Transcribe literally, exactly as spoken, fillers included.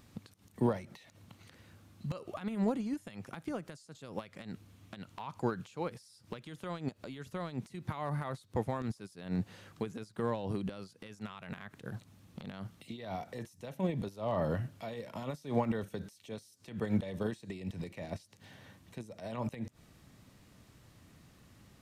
Right. But I mean, what do you think? I feel like that's such a like an an awkward choice. Like you're throwing you're throwing two powerhouse performances in with this girl who does is not an actor, you know? Yeah, it's definitely bizarre. I honestly wonder if it's just to bring diversity into the cast, because I don't think